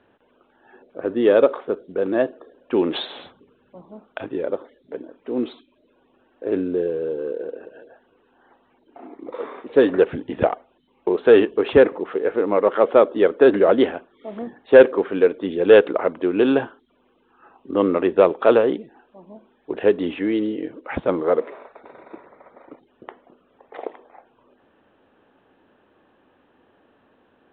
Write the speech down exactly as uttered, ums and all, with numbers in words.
هذه رقصة بنات تونس. هذه رقصة بنات تونس سجل في الإذاعة وشاركوا في الرقصات يرتجلوا عليها. شاركوا في الارتجالات العبد لله ضمن رضا القلعي والهادي جويني وحسن الغربي.